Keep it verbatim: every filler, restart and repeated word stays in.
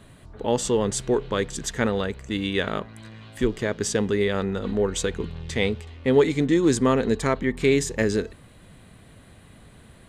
Also on sport bikes, it's kind of like the uh, fuel cap assembly on the motorcycle tank. And what you can do is mount it in the top of your case as a